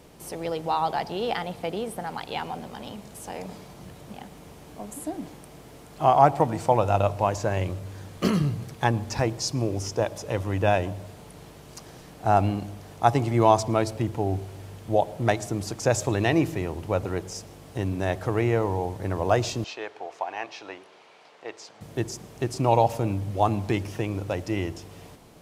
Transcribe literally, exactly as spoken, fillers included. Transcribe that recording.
It's a really wild idea, and if it is, then I'm like, yeah, I'm on the money. So, yeah. Awesome. Uh, I'd probably follow that up by saying, and take small steps every day. Um, I think if you ask most people what makes them successful in any field, whether it's in their career or in a relationship or financially, it's, it's, it's not often one big thing that they did.